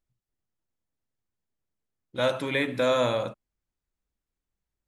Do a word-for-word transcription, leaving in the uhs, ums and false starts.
لا تو ليت ده